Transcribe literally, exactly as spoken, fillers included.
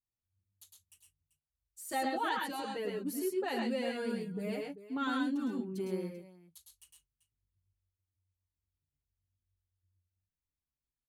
Sẹ̀mó àti ọbẹ̀ ẹ̀gúsí pẹ̀lú ẹran ìgbẹ́ máa ń dùn jẹ.